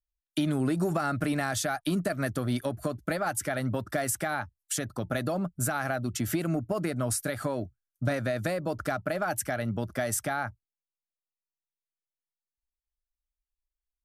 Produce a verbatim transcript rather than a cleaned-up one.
Inú ligu vám prináša internetový obchod prevádzkareň bodka es ká. Všetko pre dom, záhradu či firmu pod jednou strechou. w w w bodka prevádzkareň bodka es ká